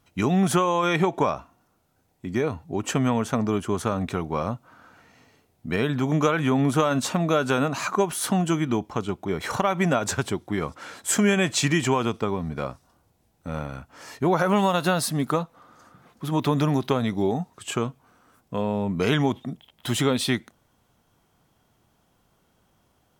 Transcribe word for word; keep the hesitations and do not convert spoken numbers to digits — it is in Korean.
용서의 효과. 이게요, 오천 명을 상대로 조사한 결과 매일 누군가를 용서한 참가자는 학업 성적이 높아졌고요. 혈압이 낮아졌고요. 수면의 질이 좋아졌다고 합니다. 예, 이거 해볼 만하지 않습니까? 무슨 뭐 돈 드는 것도 아니고, 그렇죠? 어, 매일 뭐 두 시간씩